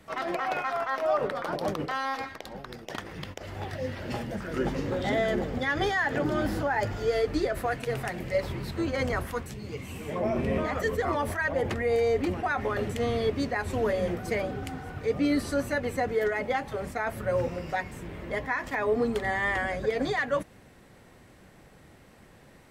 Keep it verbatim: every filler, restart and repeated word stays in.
Um, Yamia Domonswa, dear fortieth anniversary, school year forty years. Yatiti more frabe, be quabonte, be that so and chain. A being so sabi sabi a radiator on Safra, but Yakaka woman, Yania